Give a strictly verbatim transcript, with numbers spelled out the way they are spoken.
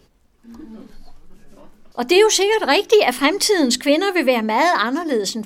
Og det er jo sikkert rigtigt, at fremtidens kvinder vil være meget anderledes end